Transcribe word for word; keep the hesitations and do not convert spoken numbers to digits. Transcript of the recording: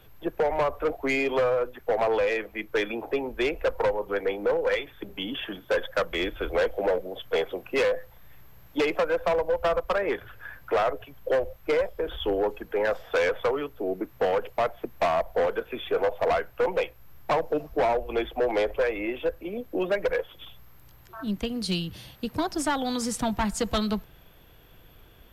de forma tranquila, de forma leve, para ele entender que a prova do Enem não é esse bicho de sete cabeças, né, como alguns pensam que é, e aí fazer essa aula voltada para eles. Claro que qualquer pessoa que tem acesso ao YouTube pode participar, pode assistir a nossa live também. O público-alvo nesse momento é a EJA e os egressos. Entendi. E quantos alunos estão participando do